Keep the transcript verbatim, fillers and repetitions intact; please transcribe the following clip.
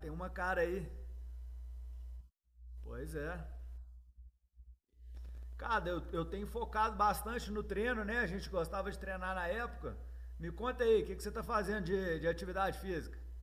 Tem uma cara aí. Pois é. Cara, eu, eu tenho focado bastante no treino, né? A gente gostava de treinar na época. Me conta aí, o que, que você tá fazendo de, de atividade física?